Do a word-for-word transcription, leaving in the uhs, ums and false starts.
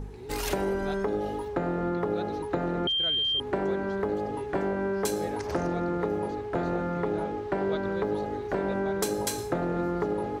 que los datos, que los datos intertrimestrales son muy buenos en Castilla y León, superan cuatro veces en tasa de actividad, cuatro veces en reducción del paro y cuatro veces